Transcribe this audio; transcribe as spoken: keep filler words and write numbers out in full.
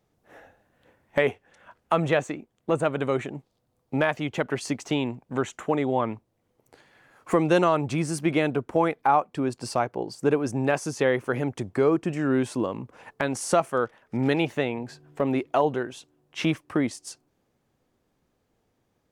Hey, I'm Jesse. Let's have a devotion. Matthew chapter sixteen, verse twenty-one. From then on, Jesus began to point out to his disciples that it was necessary for him to go to Jerusalem and suffer many things from the elders, chief priests,